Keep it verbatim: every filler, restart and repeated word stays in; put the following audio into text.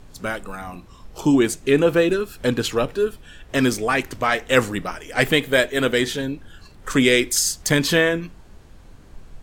background who is innovative and disruptive and is liked by everybody. I think that innovation creates tension